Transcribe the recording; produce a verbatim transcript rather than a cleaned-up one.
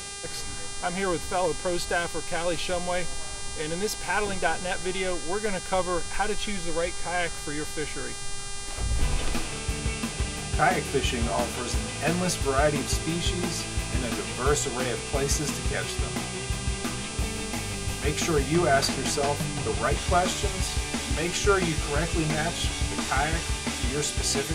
I'm here with fellow pro staffer Callie Shumway, and in this paddling dot net video we're going to cover how to choose the right kayak for your fishery. Kayak fishing offers an endless variety of species and a diverse array of places to catch them. Make sure you ask yourself the right questions. Make sure you correctly match the kayak to your specific